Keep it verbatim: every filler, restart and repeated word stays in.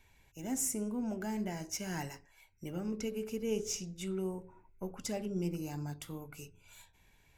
era singa omuganda akyala ne bamutegekera ekijjulo okutali mmere y'amatooke